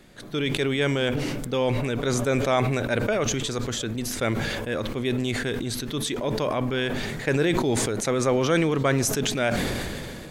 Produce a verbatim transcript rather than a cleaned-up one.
który kierujemy do prezydenta R P, oczywiście za pośrednictwem odpowiednich instytucji, o to, aby Henryków, całe założenie urbanistyczne,